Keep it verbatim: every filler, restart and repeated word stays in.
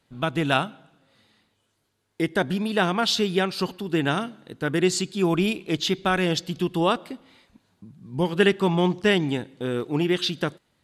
badela, eta bi mila hamaseian sortu dena, eta bereziki hori Etxepare Institutoak, Bordeleko Montaigne uh, Universitate